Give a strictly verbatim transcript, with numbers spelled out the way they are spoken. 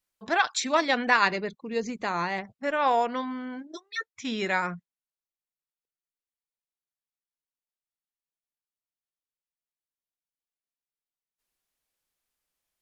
Però ci voglio andare per curiosità, eh. Però non, non mi attira.